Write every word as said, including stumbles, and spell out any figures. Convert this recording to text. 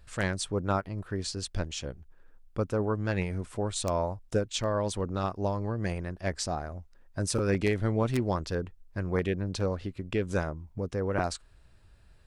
France would not increase his pension, but there were many who foresaw that Charles would not long remain in exile, and so they gave him what he wanted and waited until he could give them what they would ask.